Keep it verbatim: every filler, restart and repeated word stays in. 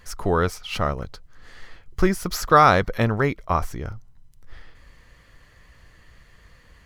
Chorus Charlotte. Please subscribe and rate ASIA.